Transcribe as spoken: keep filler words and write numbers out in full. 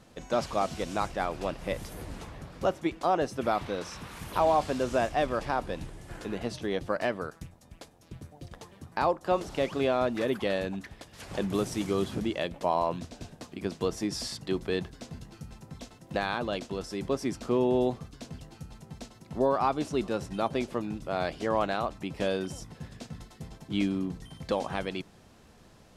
if Dusclops get knocked out in one hit. Let's be honest about this. How often does that ever happen in the history of forever? Out comes Kecleon yet again, and Blissey goes for the Egg Bomb because Blissey's stupid. Nah, I like Blissey. Blissey's cool. Roar obviously does nothing from uh, here on out because you don't have any